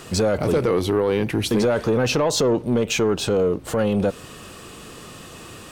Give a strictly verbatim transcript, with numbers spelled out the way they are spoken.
Exactly. I thought that was really interesting. Exactly, and I should also make sure to frame that